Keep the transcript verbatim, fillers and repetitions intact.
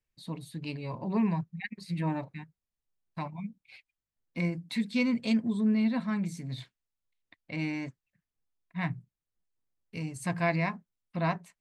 sorusu geliyor. Olur mu? Bilir misin coğrafya? Tamam. Ee, Türkiye'nin en uzun nehri hangisidir? Ee, heh, e, Sakarya, Fırat,